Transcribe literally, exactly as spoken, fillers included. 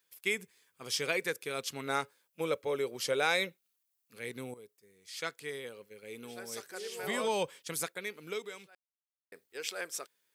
תפקיד, אבל שראית את קריית שמונה מול הפועל ירושלים, ראינו את שקר, וראינו את שבירו, שהם שחקנים, הם לא היו ביום... יש להם שחקנים.